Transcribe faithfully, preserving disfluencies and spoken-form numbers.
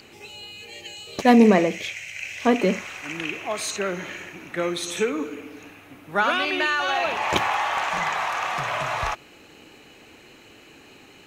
Rami Malek. Hadi. And the Oscar goes to Rami Malek.